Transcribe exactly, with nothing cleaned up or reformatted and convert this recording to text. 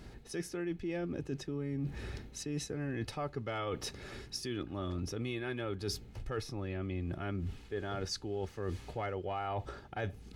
six thirty p.m. at the Tulane City Center to talk about student loans. I mean, I know just personally, I mean, I've been out of school for quite a while. I've